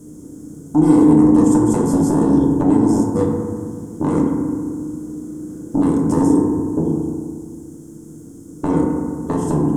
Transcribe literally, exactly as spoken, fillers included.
Nee, das ist sozusagen, nee, das ist, nee, nee, das ist,